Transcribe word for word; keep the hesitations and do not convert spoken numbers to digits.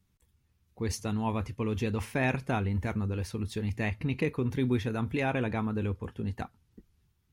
Questa nuova tipologia d'offerta all'interno delle soluzioni tecniche contribuisce ad ampliare la gamma delle opportunità.